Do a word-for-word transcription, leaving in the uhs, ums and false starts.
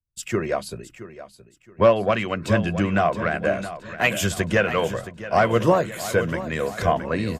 Curiosity. Well, what do you intend to do now, Grant asked, anxious to get it over. I would like, said McNeil calmly,